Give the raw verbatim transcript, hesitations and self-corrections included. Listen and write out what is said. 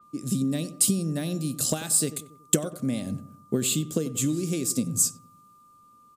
the nineteen ninety classic Darkman, where she played Julie Hastings.